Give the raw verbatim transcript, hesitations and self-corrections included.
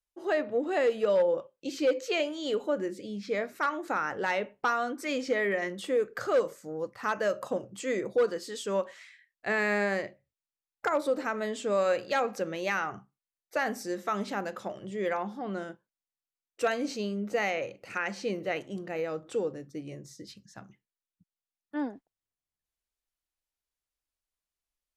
会不会有一些建议或者是一些方法来帮这些人去克服他的恐惧，或者是说呃，告诉他们说要怎么样暂时放下的恐惧，然后呢专心在他现在应该要做的这件事情上面。嗯